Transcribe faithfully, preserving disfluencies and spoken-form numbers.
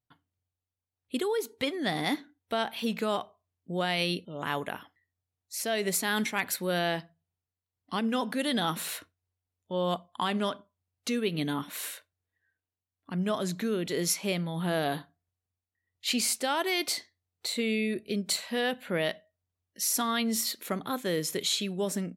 He'd always been there, but he got way louder. So the soundtracks were, I'm not good enough, or I'm not doing enough. I'm not as good as him or her. She started to interpret signs from others that she wasn't